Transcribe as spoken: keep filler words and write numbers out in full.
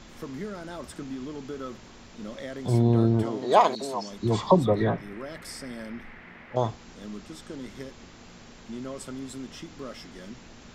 From here on out, it's going to be a little bit of, you know, adding some dark tones. يعني يفضل يعني. Iraq sand. آه. And we're just going to hit. And you notice I'm using the cheap brush again.